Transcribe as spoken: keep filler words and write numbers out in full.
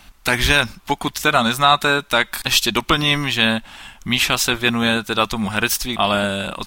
Takže pokud teda neznáte, tak ještě doplním, že Míša se věnuje teda tomu herectví, ale od